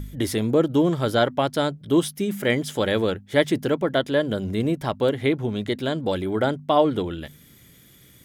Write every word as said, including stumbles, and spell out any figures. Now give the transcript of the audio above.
December दोन हजार पांचांत दोस्ती फ्रँड्स फॉरएव्हर ह्या चित्रपटांतल्या नंदिनी थापर हे भुमिकेंतल्यान बॉलिवूडांत पावल दवरलें.